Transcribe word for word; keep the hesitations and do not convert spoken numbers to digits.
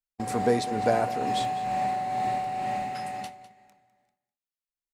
for basement bathrooms.